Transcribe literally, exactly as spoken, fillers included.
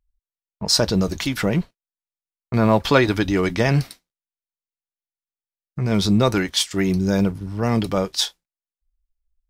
I'll set another keyframe, and then I'll play the video again. And there's another extreme then of round about